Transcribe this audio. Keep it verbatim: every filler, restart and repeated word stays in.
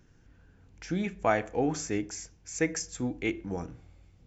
three five O six six two eight one